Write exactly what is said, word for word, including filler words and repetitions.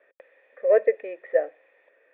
그것도 기획사.